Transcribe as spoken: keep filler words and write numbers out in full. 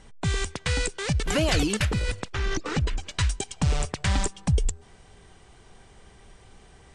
Vem aí.